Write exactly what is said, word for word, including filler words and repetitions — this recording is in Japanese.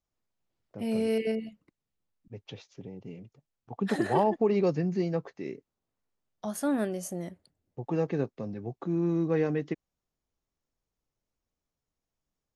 だったらへえ。めっちゃ失礼で、みたいな。僕んとこワーホリが全然いなくて、あ、そうなんですね。僕だけだったんで、僕が辞めて